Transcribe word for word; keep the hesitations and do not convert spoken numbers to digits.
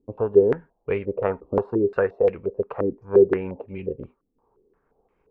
Montevideo, where he became closely associated with the Cape Verdean community.